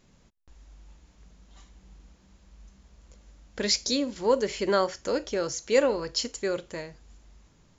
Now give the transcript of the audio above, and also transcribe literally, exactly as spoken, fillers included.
прыжки в воду финал в токио с первого четвертое